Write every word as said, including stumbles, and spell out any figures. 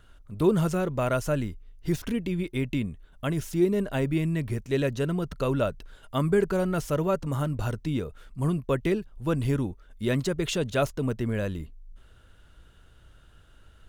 दोन हजार बारा साली हिस्टरी टीव्ही अठरा आणि सीएनएन आयबीएनने घेतलेल्या जनमत कौलात आंबेडकरांना सर्वात महान भारतीय म्हणून पटेल व नेहरू यांच्यापेक्षा जास्त मते मिळाली.